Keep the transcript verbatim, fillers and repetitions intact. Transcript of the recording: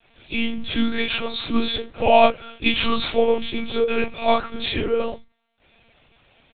Intuition split apart, it transforms into an arc material.